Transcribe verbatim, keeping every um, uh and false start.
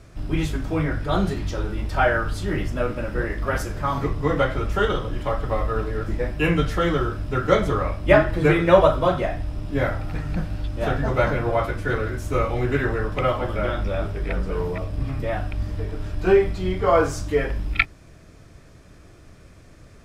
we just been pointing our guns at each other the entire series, and that would have been a very aggressive combat. Going back to the trailer that you talked about earlier, yeah. in the trailer, their guns are up. Yeah, because we didn't know about the bug yet. Yeah. yeah. So if you go back and ever watch that trailer, it's the only video we ever put out like that. Guns out. The guns are all up. Mm-hmm. Yeah. Do, do you guys get